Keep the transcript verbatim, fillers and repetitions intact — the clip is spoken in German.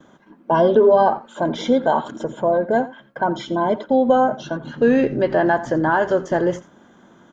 Baldur von Schirach zufolge kam Schneidhuber schon früh mit der nationalsozialistischen